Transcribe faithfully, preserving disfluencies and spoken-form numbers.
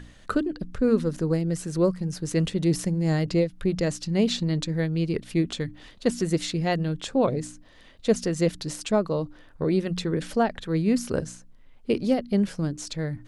couldn't approve of the way Missus Wilkins was introducing the idea of predestination into her immediate future, just as if she had no choice, just as if to struggle or even to reflect were useless. It yet influenced her.